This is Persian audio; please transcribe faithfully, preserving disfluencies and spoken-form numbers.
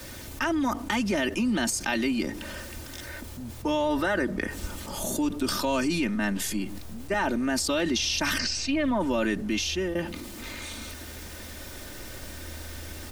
اما اگر این مسئله باور به خودخواهی منفی در مسائل شخصی ما وارد بشه،